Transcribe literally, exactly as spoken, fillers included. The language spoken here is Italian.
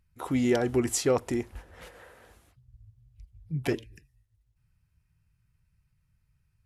qui ai poliziotti. Beh,